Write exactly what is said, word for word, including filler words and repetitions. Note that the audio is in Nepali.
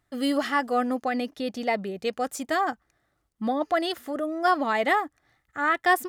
विवाह गर्नुपर्ने केटीलाई भेटेपछि त म पनि फुरुङ्ग भएर आकाशमा